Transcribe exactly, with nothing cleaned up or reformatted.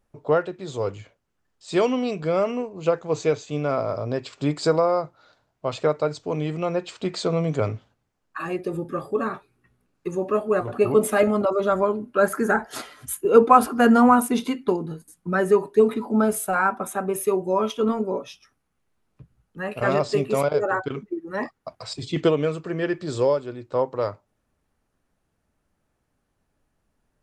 no quarto episódio. Se eu não me engano, já que você assina a Netflix, ela, eu acho que ela tá disponível na Netflix, se eu não me engano. Ah, então eu vou procurar. Eu vou procurar, porque quando sair uma nova eu já vou pesquisar. Eu posso até não assistir todas, mas eu tenho que começar para saber se eu gosto ou não gosto, né? Que a Ah, gente sim, tem que então é esperar pelo- primeiro, né? assistir pelo menos o primeiro episódio ali e tal, pra.